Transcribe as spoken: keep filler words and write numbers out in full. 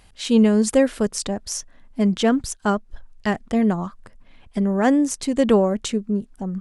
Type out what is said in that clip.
She knows their footsteps and jumps up at their knock and runs to the door to meet them.